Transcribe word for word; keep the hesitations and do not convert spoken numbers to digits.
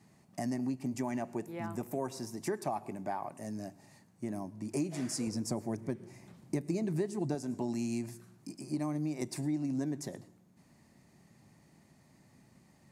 And then we can join up with yeah. the forces that you're talking about and the, you know, the agencies and so forth. But if the individual doesn't believe, you know what I mean, it's really limited.